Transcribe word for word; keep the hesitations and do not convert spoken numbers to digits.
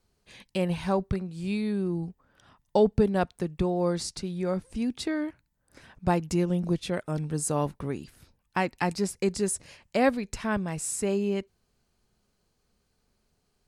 in helping you open up the doors to your future by dealing with your unresolved grief. I, I just, it just, every time I say it,